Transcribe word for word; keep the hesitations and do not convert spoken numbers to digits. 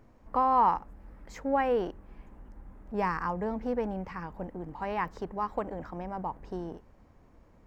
ก็ช่วยอย่าเอาเรื่องพี่ไปนินทาคนอื่นเพราะอยากคิดว่าคนอื่นเขาไม่มาบอกพี่